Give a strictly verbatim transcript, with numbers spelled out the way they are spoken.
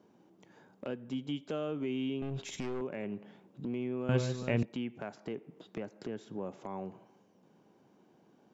A digital weighing scale and numerous empty plastic baskets were found.